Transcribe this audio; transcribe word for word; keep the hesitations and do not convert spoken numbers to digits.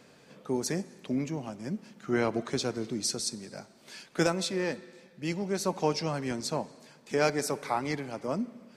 그곳에 동조하는 교회와 목회자들도 있었습니다. 그 당시에 미국에서 거주하면서 대학에서 강의를 하던